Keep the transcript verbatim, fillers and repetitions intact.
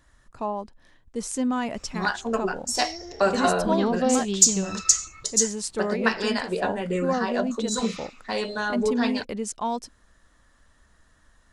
called The Semi-Attached Couple. It is told with much humor. It is a story of gentle folk who are really gentle folk, and to me it is all